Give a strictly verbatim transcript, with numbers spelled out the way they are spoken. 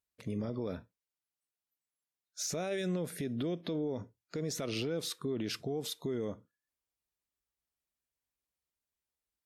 не могла. Савину, Федотову, Комиссаржевскую, Лешковскую.